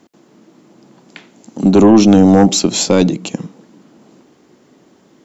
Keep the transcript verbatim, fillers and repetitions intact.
дружные мопсы в садике